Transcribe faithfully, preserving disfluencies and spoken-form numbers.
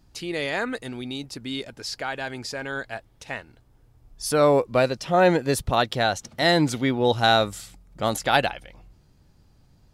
fifteen a m and we need to be at the skydiving center at ten. So by the time this podcast ends, we will have gone skydiving.